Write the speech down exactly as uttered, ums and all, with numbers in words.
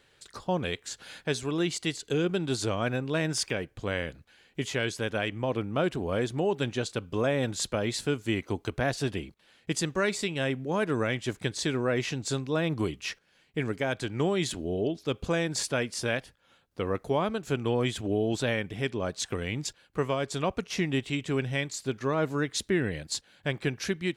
Connex has released its urban design and landscape plan. It shows that a modern motorway is more than just a bland space for vehicle capacity. It's embracing a wider range of considerations and language. In regard to noise wall, the plan states that the requirement for noise walls and headlight screens provides an opportunity to enhance the driver experience and contribute